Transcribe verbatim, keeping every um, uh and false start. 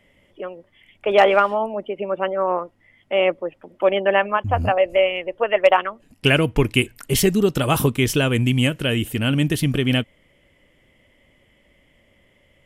que ya llevamos muchísimos años eh, pues poniéndola en marcha a través de después del verano. Claro, porque ese duro trabajo que es la vendimia tradicionalmente siempre viene a